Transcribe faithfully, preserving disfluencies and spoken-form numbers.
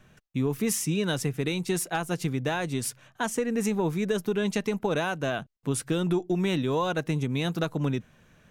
e oficinas referentes às atividades a serem desenvolvidas durante a temporada, buscando o melhor atendimento da comunidade.